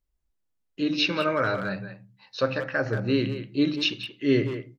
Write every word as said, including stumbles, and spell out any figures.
Ele tinha uma namorada, né? Só que a casa dele, ele tinha.